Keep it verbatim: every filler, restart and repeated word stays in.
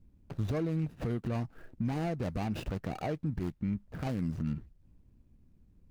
Solling-Völkler nahe der Bahnstrecke Altenbeken–Kreiensen.